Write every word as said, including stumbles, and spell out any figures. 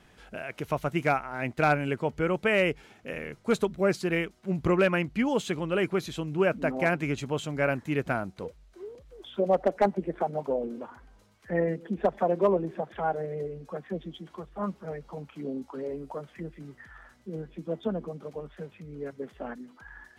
eh, che fa fatica a entrare nelle coppe europee. Eh, questo può essere un problema in più, o secondo lei questi sono due attaccanti no. che ci possono garantire tanto? Sono attaccanti che fanno gol. Eh, chi sa fare gol li sa fare in qualsiasi circostanza e con chiunque, in qualsiasi eh, situazione contro qualsiasi avversario.